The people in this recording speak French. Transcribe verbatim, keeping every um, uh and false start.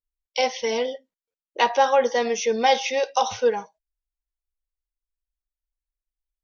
F L. La parole est à Monsieur Mathieu Orphelin.